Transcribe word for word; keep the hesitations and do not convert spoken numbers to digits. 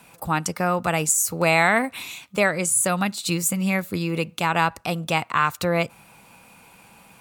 Quantico, but I swear there is so much juice in here for you to get up and get after it.